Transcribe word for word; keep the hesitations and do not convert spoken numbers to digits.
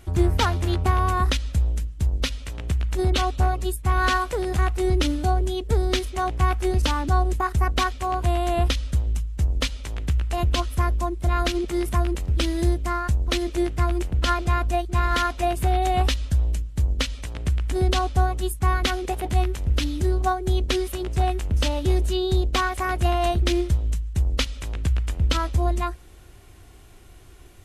トゥファンクリタースノートリスター空白ヌオニブースの各社のウパサパコヘエコサコントラウンドサウンドユーカウドカウン花でなでせスノートリスターなんでせべんヒルオニブーシンチェンシェユジーパサジェイヌアコラ